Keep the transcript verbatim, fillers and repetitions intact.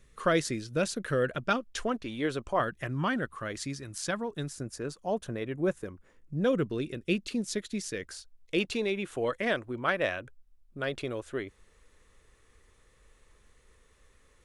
Crises thus occurred about twenty years apart, and minor crises in several instances alternated with them, notably in eighteen sixty-six, eighteen eighty-four, and, we might add, nineteen oh three.